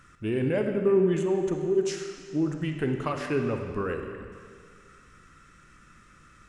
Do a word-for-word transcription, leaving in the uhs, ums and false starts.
the inevitable result of which would be concussion of brain.